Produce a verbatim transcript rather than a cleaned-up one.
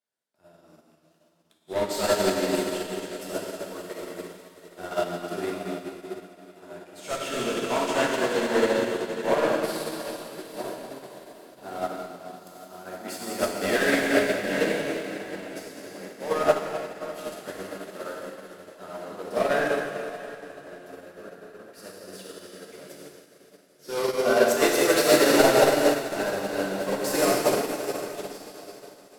uh, alongside the that's working, um, doing uh, construction with a contractor in Florence. Um, I recently got married back in May, and Laura, she's pregnant with our uh, little daughter. So, uh, today's first thing is and uh, focusing on hope.